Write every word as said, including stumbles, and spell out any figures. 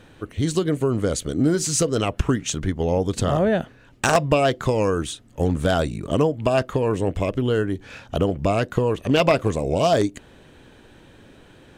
He's looking for investment. And this is something I preach to people all the time. Oh, yeah. I buy cars on value. I don't buy cars on popularity. I don't buy cars. I mean, I buy cars I like.